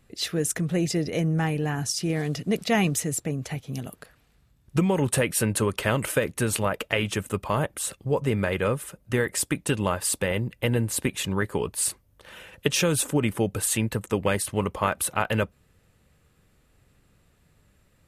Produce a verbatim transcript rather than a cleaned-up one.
which was completed in May last year, and Nick James has been taking a look. The model takes into account factors like age of the pipes, what they're made of, their expected lifespan and inspection records. It shows forty-four percent of the wastewater pipes are in a